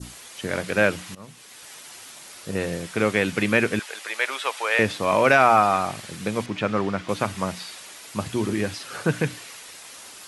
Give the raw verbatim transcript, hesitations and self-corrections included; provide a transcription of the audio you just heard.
llegar a querer, ¿no? Eh, creo que el primer, el, el primer uso fue eso. Ahora vengo escuchando algunas cosas más, más turbias.